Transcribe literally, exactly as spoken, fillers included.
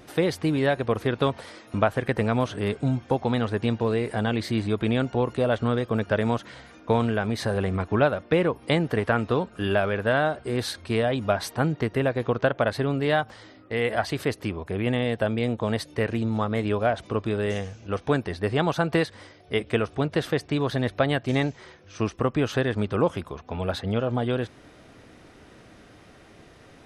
Festividad que, por cierto, va a hacer que tengamos eh, un poco menos de tiempo de análisis y opinión, porque a las nueve conectaremos con la Misa de la Inmaculada. Pero, entre tanto, la verdad es que hay bastante tela que cortar para ser un día eh, así festivo, que viene también con este ritmo a medio gas propio de los puentes. Decíamos antes eh, que los puentes festivos en España tienen sus propios seres mitológicos, como las señoras mayores